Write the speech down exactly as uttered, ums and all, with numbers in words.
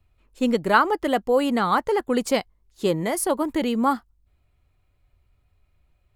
எங்க கிராமத்துல போய் நான் ஆத்துல குளிச்சேன், என்ன சுகம் தெரியுமா?